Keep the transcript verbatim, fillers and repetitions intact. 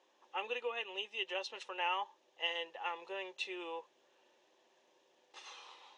I'm going to go ahead and leave the adjustments for now, and I'm going to